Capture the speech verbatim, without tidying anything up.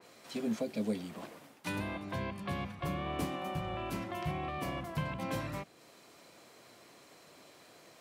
Tire une fois que la voie est libre.